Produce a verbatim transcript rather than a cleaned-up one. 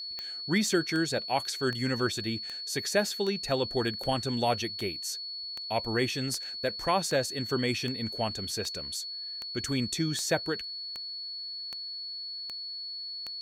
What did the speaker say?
Researchers at Oxford University successfully teleported quantum logic gates, operations that process information in quantum systems, between two separate